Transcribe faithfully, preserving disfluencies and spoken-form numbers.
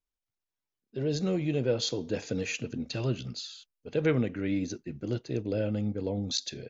There is no universal definition of intelligence, but everyone agrees that the ability of learning belongs to it.